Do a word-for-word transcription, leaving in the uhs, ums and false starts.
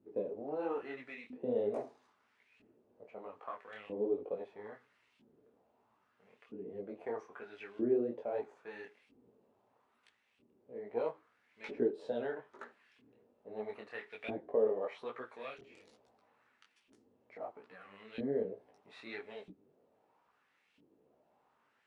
Look at that little itty bitty pin, which I'm going to pop around all over the place here. Put it in. Be careful because it's a really tight fit. There you go. Make sure it's centered. And then we can take the back part of our slipper clutch, drop it down on there, and you see it won't